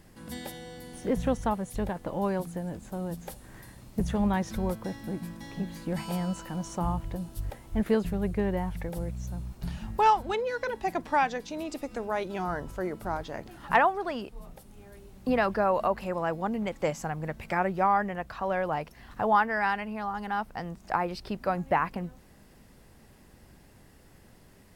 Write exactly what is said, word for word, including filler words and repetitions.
It's, it's real soft. It's still got the oils in it, so it's it's real nice to work with. It keeps your hands kind of soft and, and feels really good afterwards. So. Well, when you're going to pick a project, you need to pick the right yarn for your project. I don't really, you know, go, okay, well, I want to knit this, and I'm going to pick out a yarn and a color. Like, I wander around in here long enough, and I just keep going back and